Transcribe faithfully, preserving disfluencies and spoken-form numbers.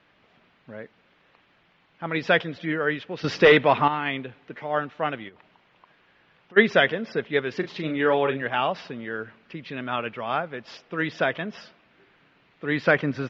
right? How many seconds do you, are you supposed to stay behind the car in front of you? Three seconds. If you have a sixteen-year-old in your house and you're teaching him how to drive, it's three seconds. Three seconds is